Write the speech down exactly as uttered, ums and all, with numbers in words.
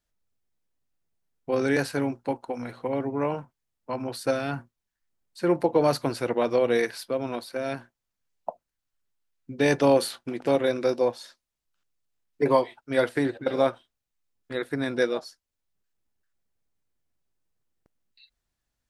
Podría ser un poco mejor, bro. Vamos a ser un poco más conservadores. Vámonos a D dos, mi torre en D dos. Digo, mi alfil, perdón. Mi alfil en D dos.